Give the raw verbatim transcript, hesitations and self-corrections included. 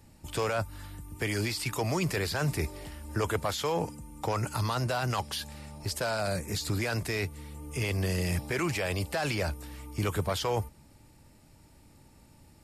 Doctora periodístico muy interesante lo que pasó con Amanda Knox, esta estudiante en eh, Perugia, en Italia, y lo que pasó